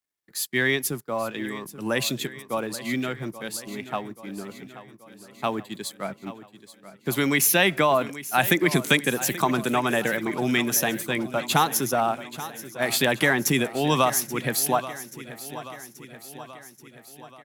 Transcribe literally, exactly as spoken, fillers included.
experience of God and your relationship with God as you know him personally, how would you know him? How would you describe him? Because when we say God, I think we can think that it's a common denominator and we all mean the same thing, but chances are, actually I guarantee that all of us would have slight